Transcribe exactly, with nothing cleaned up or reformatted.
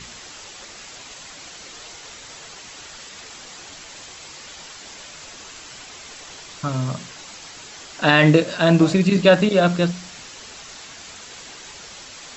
हाँ। And and दूसरी चीज़ क्या थी आप क्या?